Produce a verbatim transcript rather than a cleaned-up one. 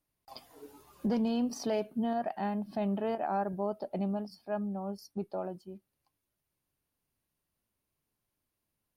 The names Sleipnir and Fenrir are both animals from Norse mythology.